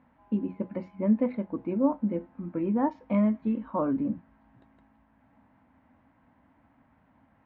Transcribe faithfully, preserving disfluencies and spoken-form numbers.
y vicepresidente ejecutivo de Bridas Energy Holding.